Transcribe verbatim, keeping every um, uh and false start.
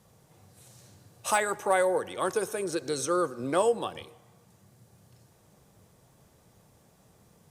higher priority? Aren't there things that deserve no money?